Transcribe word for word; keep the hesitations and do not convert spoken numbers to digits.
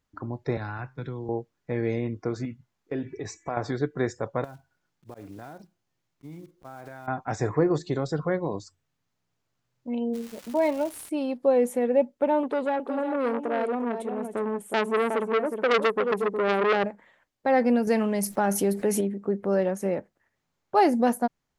como teatro, eventos y el espacio se presta para bailar y para hacer juegos. Quiero hacer juegos. Eh, bueno, sí, puede ser de pronto ya como muy entrada la noche, no está muy fácil hacer juegos, pero yo creo que se puede hablar para que nos den un espacio específico y poder hacer, pues, bastante.